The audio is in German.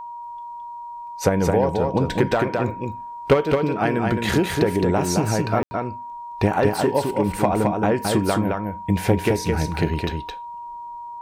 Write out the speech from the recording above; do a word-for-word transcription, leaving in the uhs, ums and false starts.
Seine, Seine Worte, Worte und, und Gedanken, Gedanken deuteten einen Begriff der Gelassenheit, der Gelassenheit an, der allzu oft und vor allem allzu lange in Vergessenheit geriet.